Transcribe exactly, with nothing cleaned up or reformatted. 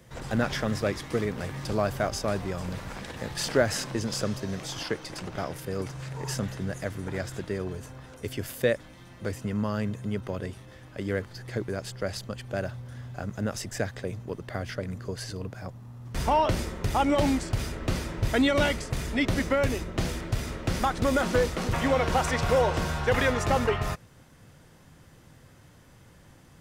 And that translates brilliantly to life outside the army. You know, stress isn't something that's restricted to the battlefield, it's something that everybody has to deal with. If you're fit, both in your mind and your body, uh, you're able to cope with that stress much better. Um, and that's exactly what the para-training course is all about. Heart and lungs and your legs need to be burning. Maximum effort if you want to pass this course. Does everybody understand me?